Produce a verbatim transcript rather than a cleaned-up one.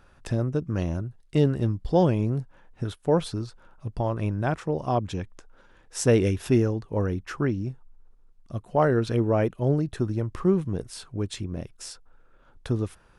tend that man, in employing his forces upon a natural object, say a field or a tree, acquires a right only to the improvements which he makes, to the